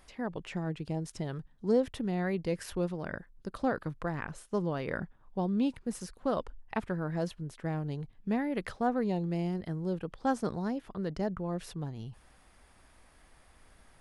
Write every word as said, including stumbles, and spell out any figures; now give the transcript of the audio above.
terrible charge against him, lived to marry Dick Swiveller, the clerk of Brass, the lawyer, while meek Missus Quilp, after her husband's drowning, married a clever young man and lived a pleasant life on the dead dwarf's money.